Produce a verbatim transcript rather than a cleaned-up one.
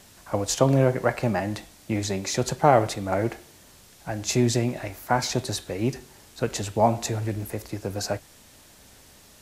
I would strongly recommend using shutter priority mode and choosing a fast shutter speed such as one two hundred fiftieth of a second.